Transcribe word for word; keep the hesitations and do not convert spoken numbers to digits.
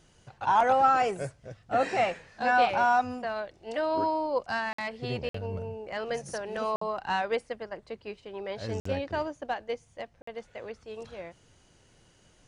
R O Is. Okay. Now, okay. Um, so no uh, heating elements, so no uh, risk of electrocution. You mentioned. Exactly. Can you tell us about this apparatus that we're seeing here?